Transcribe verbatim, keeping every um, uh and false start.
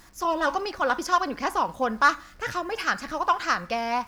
โซนเราก็มีคนรับผิดชอบกันอยู่แค่สองคนปะถ้าเขาไม่ถามฉันเขาก็ต้องถามแก